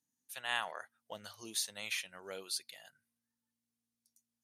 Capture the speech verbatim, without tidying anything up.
an hour when the hallucination arose again.